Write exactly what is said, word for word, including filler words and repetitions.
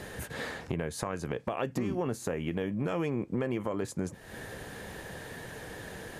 you know, size of it. But I do mm. want to say, you know, knowing many of our listeners